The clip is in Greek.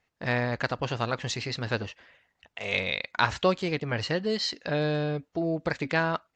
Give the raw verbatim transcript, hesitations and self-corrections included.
ε, κατά πόσο θα αλλάξουν σε σχέση με φέτος. Ε, αυτό και για τη Mercedes, ε, που πρακτικά